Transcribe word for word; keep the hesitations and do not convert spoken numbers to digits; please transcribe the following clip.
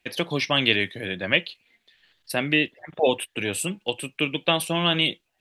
metre koşman gerekiyor demek. Sen bir tempo oturtturuyorsun. Oturtturduktan sonra hani